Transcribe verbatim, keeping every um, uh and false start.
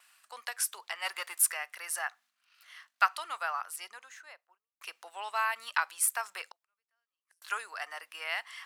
v kontextu energetické krize. Tato novela zjednodušuje podmínky povolování a výstavby obnovitelných zdrojů energie